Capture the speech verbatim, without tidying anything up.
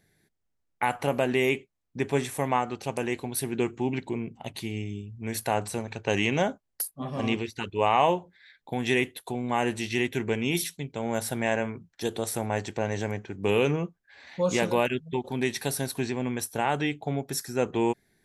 Ah, trabalhei, depois de formado, trabalhei como servidor público aqui no estado de Santa Catarina, a nível Aham. estadual, com direito, com área de direito urbanístico, então essa é a minha área de atuação mais de planejamento urbano. E Poxa, agora eu estou com dedicação exclusiva no mestrado e como pesquisador.